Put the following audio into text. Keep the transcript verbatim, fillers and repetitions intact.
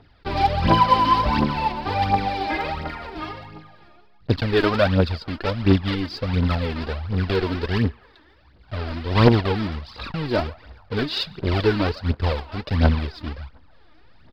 시청자 여러분 안녕하셨습니까? 내기 성인 강의입니다. 오늘도 여러분들을 어, 누가복음 삼 장 오늘 십오 절 말씀부터 이렇게 나누겠습니다.